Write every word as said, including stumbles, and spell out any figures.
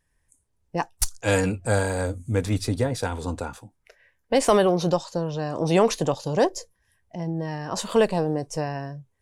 Ja. En uh, met wie zit jij s'avonds aan tafel? Meestal met onze dochter, uh, onze jongste dochter Rut. En uh, als we geluk hebben met uh,